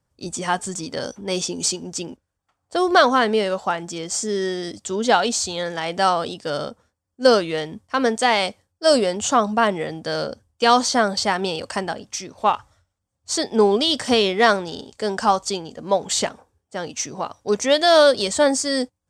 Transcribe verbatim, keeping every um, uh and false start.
以及他自己的内心心境。这部漫画里面有一个环节是主角一行人来到一个乐园，他们在乐园创办人的雕像下面有看到一句话，是努力可以让你更靠近你的梦想，这样一句话。我觉得也算是